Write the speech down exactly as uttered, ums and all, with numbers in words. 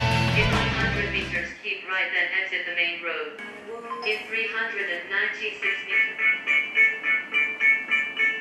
In one hundred meters, keep right then exit the main road. In three hundred ninety-six meters.